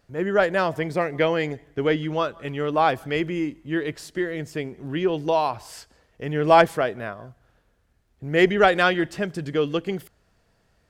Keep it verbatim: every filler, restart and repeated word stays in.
Maybe right now things aren't going the way you want in your life. Maybe you're experiencing real loss in your life right now. And maybe right now you're tempted to go looking for